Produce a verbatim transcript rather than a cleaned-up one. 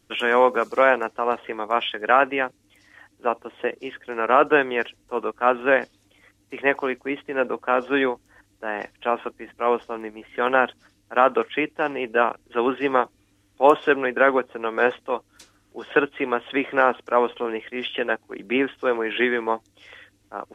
sadržaj ovoga broja na talasima vašeg radija. Zato se iskreno radujem jer to dokazuje, tih nekoliko istina dokazuju da je časopis Pravoslavni misionar rado čitan i da zauzima posebno i dragoceno mesto u srcima svih nas pravoslavnih hrišćana koji bivstvujemo i živimo u